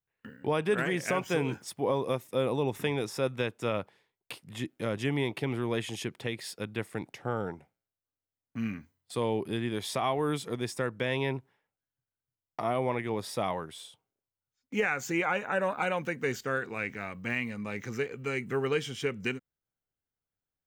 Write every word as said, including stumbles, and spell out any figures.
Well, I did right? read something, a, a little thing that said that uh, J- uh, Jimmy and Kim's relationship takes a different turn. Mm. So it either sours or they start banging. I want to go with sours. Yeah, see, I, I don't I don't think they start like uh, banging, like because they, like their relationship didn't